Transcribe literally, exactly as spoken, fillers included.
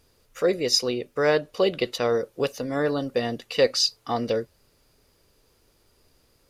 Previously, Brad played guitar with the Maryland band Kix on their